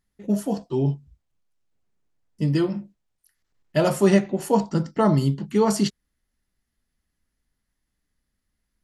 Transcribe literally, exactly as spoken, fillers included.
Confortou, entendeu? Ela foi reconfortante para mim, porque eu assisti